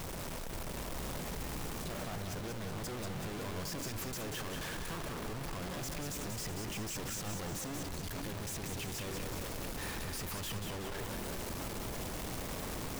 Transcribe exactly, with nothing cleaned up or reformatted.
一八年十一名澳洲人被俄羅斯政府制裁，包括本台 S B S 董事會主席薩維斯及 A B C 嘅主席。時課宣佈。